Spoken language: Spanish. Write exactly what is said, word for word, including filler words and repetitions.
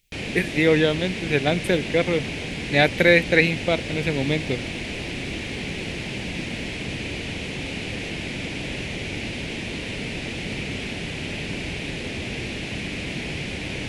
Sí, obviamente se lanza el carro. Me da tres, tres infartos en ese momento.